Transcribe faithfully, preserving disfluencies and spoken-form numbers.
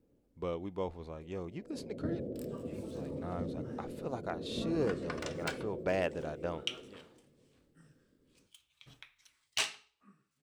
But we both was like, yo, you listen to K R I T? He was like, nah. He was like, I feel like I should, though. Like, and I feel bad that I don't.